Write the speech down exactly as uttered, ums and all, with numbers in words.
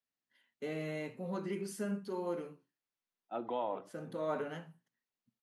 É, com Rodrigo Santoro, Agora, Santoro, né?